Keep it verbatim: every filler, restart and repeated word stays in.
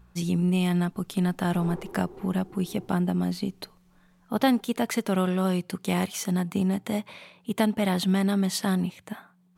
Σγυμνίαν από εκείνα τα αρωματικά πουρα που είχε πάντα μαζί του. Όταν κοίταξε το ρολόι του και άρχισε να ντύνεται, ήταν περασμένα μεσάνυχτα.